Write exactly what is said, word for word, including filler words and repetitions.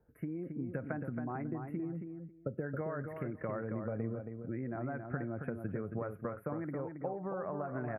team, defensive-minded team, but their guards can't guard anybody. With, you know, that pretty much has to do with Westbrook. So I'm going to go over eleven and a half.